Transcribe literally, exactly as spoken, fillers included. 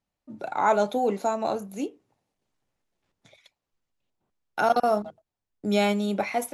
على طول، فاهمة قصدي؟ اه، يعني بحس